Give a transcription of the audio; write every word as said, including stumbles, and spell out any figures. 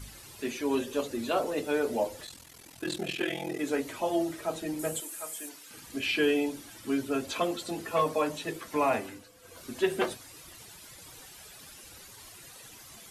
to show us just exactly how it works. This machine is a cold cutting, metal cutting machine with a tungsten carbide tip blade. The difference